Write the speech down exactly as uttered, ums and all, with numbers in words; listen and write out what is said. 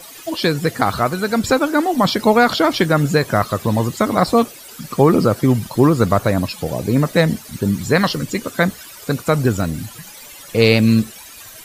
או שזה ככה, וזה גם בסדר גמור, מה שקורה עכשיו, שגם זה ככה, כלומר, זה צריך לעשות, קראו לזה אפילו, קראו לזה בת הים השחורה, ואם אתם, זה מה שמציג לכם, אתם קצת גזענים.